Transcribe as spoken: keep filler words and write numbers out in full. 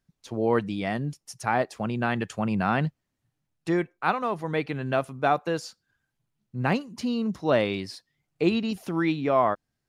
toward the end to tie it twenty-nine to twenty-nine. Dude, I don't know if we're making enough about this. nineteen plays, eighty-three yards,